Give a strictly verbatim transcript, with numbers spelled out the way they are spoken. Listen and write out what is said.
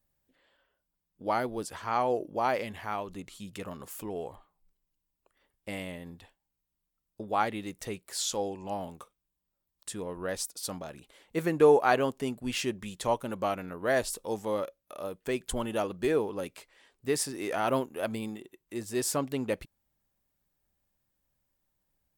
why was how why and how did he get on the floor? And why did it take so long to arrest somebody? Even though I don't think we should be talking about an arrest over a fake twenty dollar bill. Like, this is, I don't, I mean, is this something that people